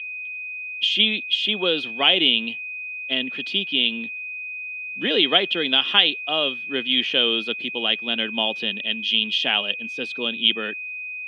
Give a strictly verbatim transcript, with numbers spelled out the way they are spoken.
she she was writing and critiquing really right during the height of review shows of people like Leonard Maltin and Gene Shalit and Siskel and Ebert.